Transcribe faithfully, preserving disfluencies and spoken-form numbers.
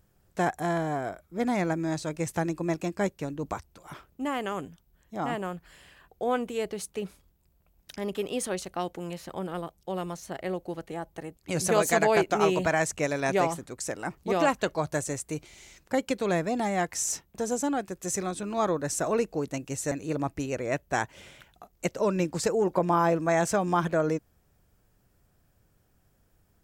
Että Venäjällä myös oikeastaan niin kuin melkein kaikki on dupattua. Näin on. Joo. Näin on. On tietysti, ainakin isoissa kaupungeissa on ala, olemassa elokuvateatterit. Jossa voi käydä katsoa niin, alkuperäiskielellä ja joo, tekstityksellä. Mutta lähtökohtaisesti kaikki tulee venäjäksi. Sä sanoit, että silloin sun nuoruudessa oli kuitenkin sen ilmapiiri, että, että on niin kuin se ulkomaailma ja se on mahdollista.